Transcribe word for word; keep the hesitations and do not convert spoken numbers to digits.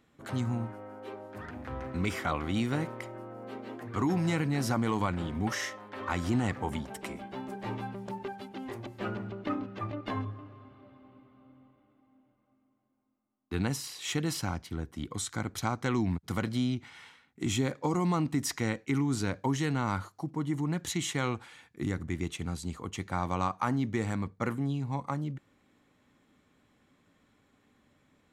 knihu Michal Vývek, Průměrně zamilovaný muž a jiné povídky. Dnes šedesátiletý Oskar přátelům tvrdí, že o romantické iluze o ženách ku podivu nepřišel, jak by většina z nich očekávala, ani během prvního, ani